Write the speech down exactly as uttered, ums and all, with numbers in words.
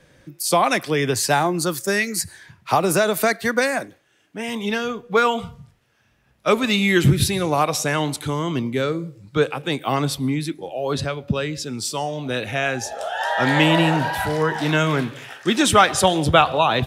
Sonically, the sounds of things, how does that affect your band? Man, you know, well, over the years, we've seen a lot of sounds come and go, but I think honest music will always have a place and a song that has a meaning for it, you know, and we just write songs about life.